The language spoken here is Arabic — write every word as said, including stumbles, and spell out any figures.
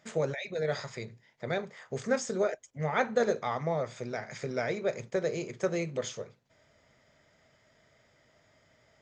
هو اللعيبه دي رايحه فين. تمام. وفي نفس الوقت معدل الاعمار في اللع... في اللعيبه ابتدى ايه ابتدى يكبر شويه.